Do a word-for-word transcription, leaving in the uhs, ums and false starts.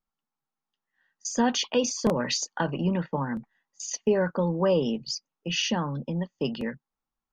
Such a source of uniform spherical waves is shown in the figure.